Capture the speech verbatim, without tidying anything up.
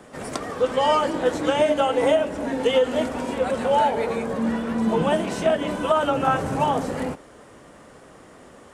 The Lord has laid on him the iniquity of us all. And when he shed his blood on that cross,